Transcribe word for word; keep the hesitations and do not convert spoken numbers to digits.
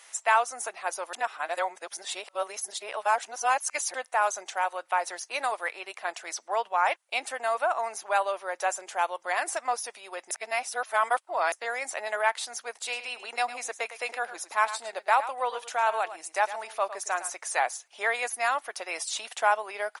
thousands and has over thousand travel advisors in over eighty countries worldwide. Internova owns well over a dozen travel brands that most of you would experience and interactions with J D. We know he's a big thinker who's passionate about the world of travel, and he's definitely focused on success. Here he is now for today's Chief Travel Leader.